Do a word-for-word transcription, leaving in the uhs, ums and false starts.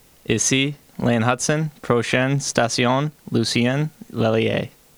Ici, Lane Hudson, Prochaine Station, Lucien Lelier.